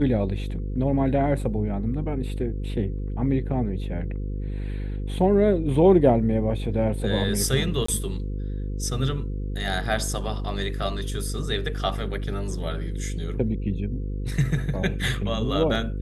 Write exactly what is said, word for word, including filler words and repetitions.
Öyle alıştım. Normalde her sabah uyandığımda ben işte şey Americano içerdim. Sonra zor gelmeye başladı her sabah Ee, Americano. sayın dostum, sanırım yani her sabah Americano içiyorsanız evde kahve makineniz var diye düşünüyorum. Tabii ki canım. Kahve makinemiz Vallahi var. ben